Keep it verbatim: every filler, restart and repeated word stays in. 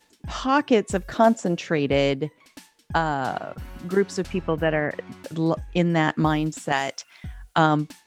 pockets of concentrated uh, groups of people that are l- in that mindset. Um,